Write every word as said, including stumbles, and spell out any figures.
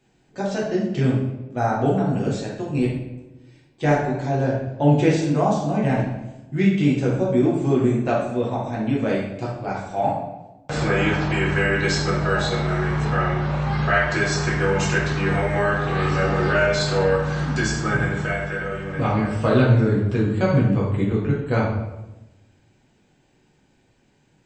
cấp sách đến trường và bốn năm nữa sẽ tốt nghiệp. Cha của Kyler, ông Jason Ross nói rằng duy trì thời khóa biểu vừa luyện tập vừa học hành như vậy thật là khó. I used to be a very disciplined person. I mean, from practice to going straight to your homework, you know, you might want to rest or discipline in the fact that oh, you Bạn phải là người tự khắc mình vào kỷ luật rất cao.